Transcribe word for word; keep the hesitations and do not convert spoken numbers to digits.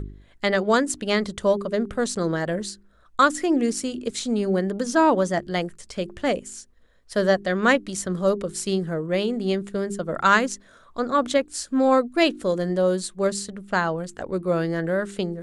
and at once began to talk of impersonal matters, asking Lucy if she knew when the bazaar was at length to take place, so that there might be some hope of seeing her rein the influence of her eyes on objects more grateful than those worsted flowers that were growing under her fingers.